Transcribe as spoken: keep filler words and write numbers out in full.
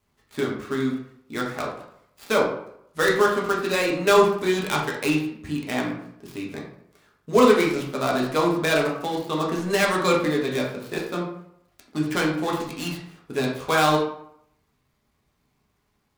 to improve your health. So, very first one for today, no food after eight p.m. this evening. One of the reasons for that is going to bed on a full stomach is never good for your digestive system. We've tried to force you to eat within a twelve